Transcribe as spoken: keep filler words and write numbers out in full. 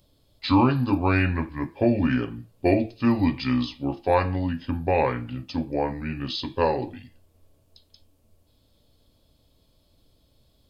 During the reign of Napoleon, both villages were finally combined into one municipality.